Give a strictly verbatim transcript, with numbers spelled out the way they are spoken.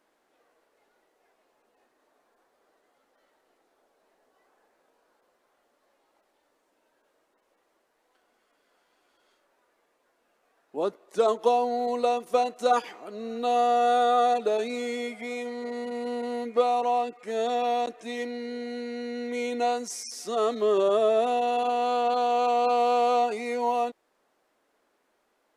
واتقوا لفتحنا عليهم بركات من السماء